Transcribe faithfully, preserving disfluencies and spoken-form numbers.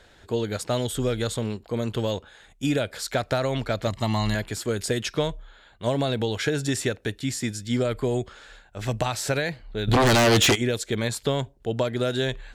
Kolega Stano Suvák, ja som komentoval Irak s Katarom, Katar tam mal nejaké svoje céčko. Normálne bolo šesťdesiatpäť tisíc divákov v Basre, to je druhé najväčšie iracké mesto po Bagdade.